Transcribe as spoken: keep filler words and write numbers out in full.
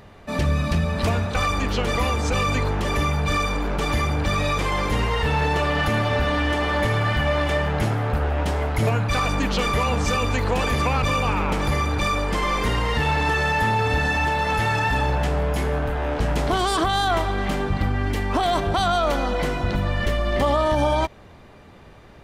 Fantastičan gol Celtic. Fantastičan gol Celtic vodi dva nula.